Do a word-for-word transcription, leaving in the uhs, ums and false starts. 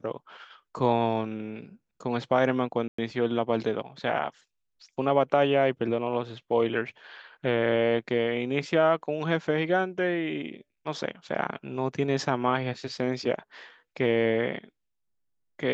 con, con Spider-Man cuando inició la parte dos. O sea, fue una batalla, y perdono los spoilers, eh, que inicia con un jefe gigante y no sé, o sea, no tiene esa magia, esa esencia que, que